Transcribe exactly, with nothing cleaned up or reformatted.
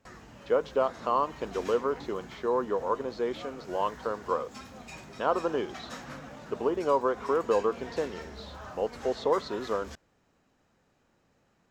Judge dot com can deliver to ensure your organization's long-term growth. Now to the news. The bleeding over at CareerBuilder continues. Multiple sources are